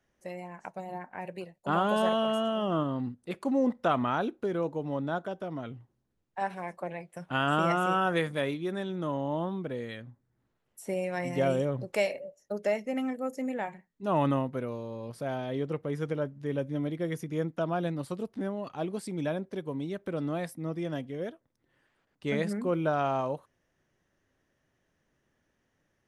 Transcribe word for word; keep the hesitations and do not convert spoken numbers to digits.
te a, a poner a, a hervir, como a cocer, pues. Ah, es como un tamal, pero como naca tamal. Ajá, correcto. Sí, así. Ah, desde ahí viene el nombre. Sí, vaya Ya ahí. veo. ¿Qué? ¿Ustedes tienen algo similar? No, no, pero, o sea, hay otros países de, la- de Latinoamérica que sí tienen tamales. Nosotros tenemos algo similar entre comillas, pero no es, no tiene nada que ver, que es Ujú. con la hoja.